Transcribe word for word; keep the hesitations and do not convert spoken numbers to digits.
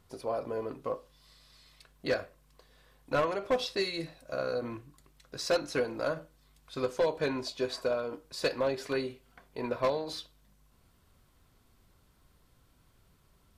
That's why at the moment, but yeah. Now I'm going to push the um, the sensor in there, so the four pins just uh, sit nicely in the holes.